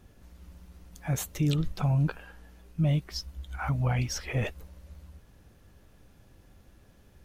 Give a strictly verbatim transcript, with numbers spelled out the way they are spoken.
A still tongue makes a wise head.